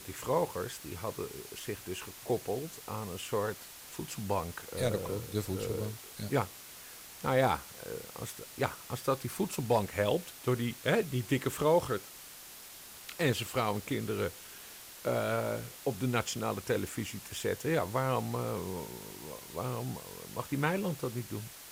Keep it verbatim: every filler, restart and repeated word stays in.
Die vrogers die hadden zich dus gekoppeld aan een soort voedselbank. Ja, dat klopt, de voedselbank. Uh, ja. ja. Nou ja, uh, als, de, ja, als dat die voedselbank helpt, door die, hè, die dikke vrogert en zijn vrouw en kinderen uh, op de nationale televisie te zetten. Ja, waarom, uh, waarom mag die Meiland dat niet doen?